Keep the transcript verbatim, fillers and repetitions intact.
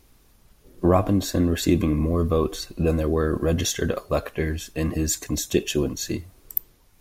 Robinson receiving more votes than there were registered electors in his constituency.